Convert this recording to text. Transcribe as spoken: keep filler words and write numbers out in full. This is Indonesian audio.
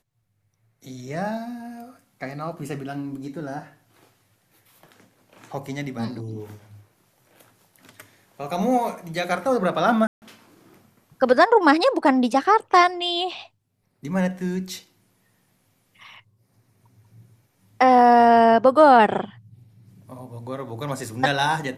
Iya, kayaknya bisa bilang begitulah. Hokinya di Mm-mm. Bandung. Kalau kamu di Jakarta udah berapa lama? Kebetulan rumahnya bukan di Jakarta nih. Di mana tuh? Ci? Eh, Bogor. Oh, Bogor, Bogor masih Sunda lah.